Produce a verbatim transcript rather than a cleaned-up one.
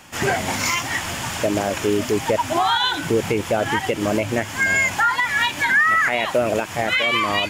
จะมาตีจุดเจ็ดตัวตีจอจุดเจ็ดมาเนี่ยนะใครตัวก็รักใครตัวมา